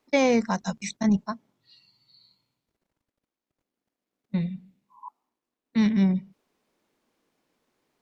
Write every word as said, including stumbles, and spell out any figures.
소재가 다 비슷하니까. 응, 응, 응.